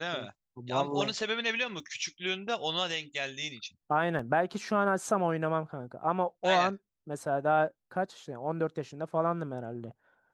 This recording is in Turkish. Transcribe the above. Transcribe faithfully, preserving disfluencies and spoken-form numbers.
Değil mi? Ya ama onun Vallahi. sebebi ne biliyor musun? Küçüklüğünde ona denk geldiğin için. Aynen. Belki şu an açsam oynamam kanka. Ama o Aynen. an mesela daha kaç işte on dört yaşında falandım herhalde.